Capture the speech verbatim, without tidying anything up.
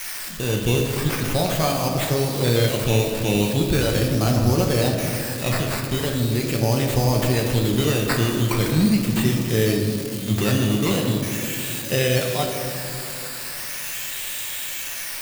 øh, både politisk forsvar op at stå øh, og få, få udbedret alle de mange huller, der er. Og så spiller den en vigtig rolle i forhold til at få leveret til Ukraine de ting, øh, vi gerne vil levere den. Øh, og